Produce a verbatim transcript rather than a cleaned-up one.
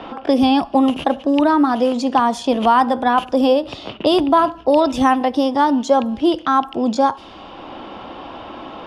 हैं उन पर पूरा महादेव जी का आशीर्वाद प्राप्त है। एक बात और ध्यान रखिएगा, जब भी आप पूजा